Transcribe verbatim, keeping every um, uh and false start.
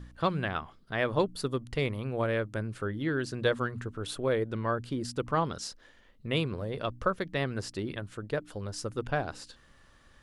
Come now, I have hopes of obtaining what I have been for years endeavoring to persuade the Marquise to promise, namely, a perfect amnesty and forgetfulness of the past.